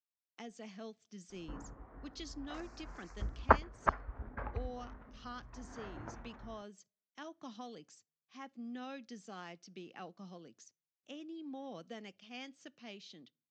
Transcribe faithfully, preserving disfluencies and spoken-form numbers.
as a health disease, which is no different than cancer or heart disease, because alcoholics have no desire to be alcoholics any more than a cancer patient